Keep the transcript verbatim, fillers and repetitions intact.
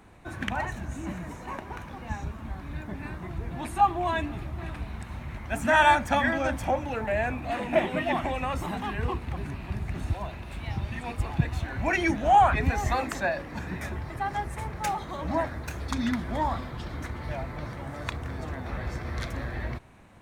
Will someone... That's not on Tumblr. You're the Tumblr, man. I don't know what you want us to do. He wants a picture. What do you want? In the sunset. It's not that simple. What do you want?